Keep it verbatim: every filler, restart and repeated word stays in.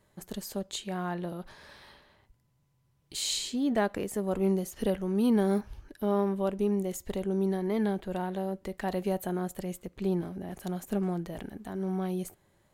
noastră socială. Și dacă e să vorbim despre lumină, vorbim despre lumină nenaturală de care viața noastră este plină, viața noastră modernă, dar nu mai este